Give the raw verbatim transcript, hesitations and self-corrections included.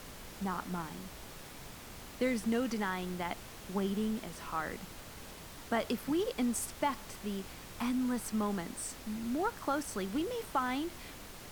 not mine. There's no denying that waiting is hard. But if we inspect the endless moments more closely, we may find